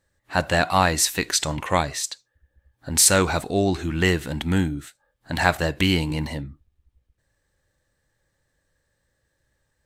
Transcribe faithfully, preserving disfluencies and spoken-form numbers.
had their eyes fixed on Christ, and so have all who live and move and have their being in him.